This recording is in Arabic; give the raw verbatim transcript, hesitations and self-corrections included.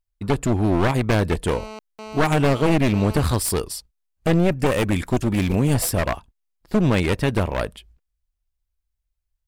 عقيدته وعبادته. وعلى غير المتخصص أن يبدأ بالكتب الميسرة ثم يتدرج.